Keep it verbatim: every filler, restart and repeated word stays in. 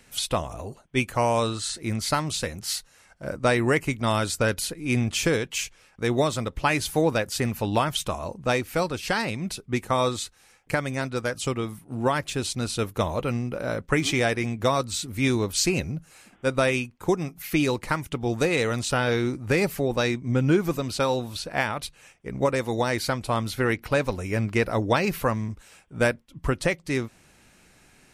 style because, in some sense, uh, they recognised that in church there wasn't a place for that sinful lifestyle. They felt ashamed because coming under that sort of righteousness of God and uh, appreciating God's view of sin, that they couldn't feel comfortable there, and so therefore they manoeuvre themselves out in whatever way, sometimes very cleverly, and get away from that protective